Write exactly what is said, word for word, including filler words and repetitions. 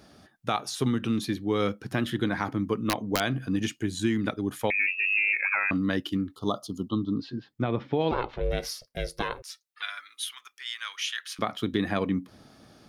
that some redundancies were potentially going to happen, but not when, and they just presumed that they would fall on making collective redundancies. Now, the fallout from this is that um, some of the P and O ships have actually been held in